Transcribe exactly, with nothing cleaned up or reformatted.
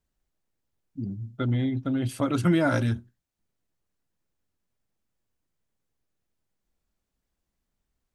Também, também fora da minha área.